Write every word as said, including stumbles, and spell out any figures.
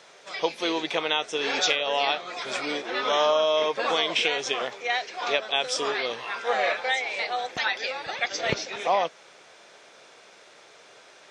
Hopefully we'll be coming out to the U K a lot because we love playing shows here. Yep. Yep, absolutely. Great. Oh, thank you. Congratulations. Oh.